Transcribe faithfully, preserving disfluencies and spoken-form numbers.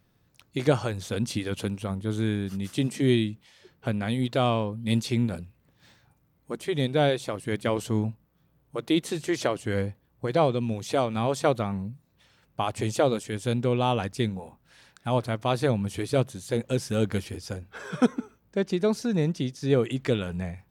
一个很神奇的村庄，就是你进去很难遇到年轻人。我去年在小学教书，我第一次去小学，回到我的母校，然后校长把全校的学生都拉来见我，然后我才发现我们学校只剩二十二个学生，对，其中四年级只有一个人呢。